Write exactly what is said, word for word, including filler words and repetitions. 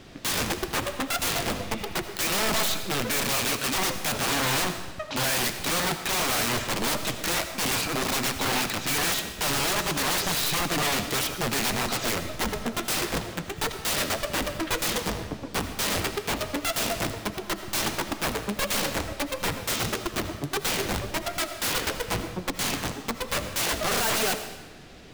Tenemos desde Radio Canal Cataluña la electrónica, la informática y las radiocomunicaciones a lo largo de más de sesenta minutos de divulgación.